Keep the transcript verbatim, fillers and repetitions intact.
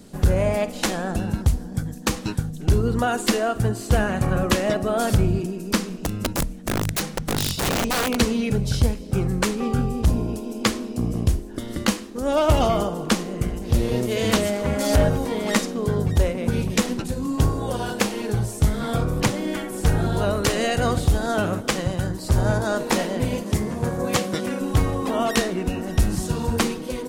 Lose myself inside her ebony. She ain't even checking me. Oh, yeah, it's cool, babe. We can do a little something, something. A little something, something. Let me move with you, oh baby. So we can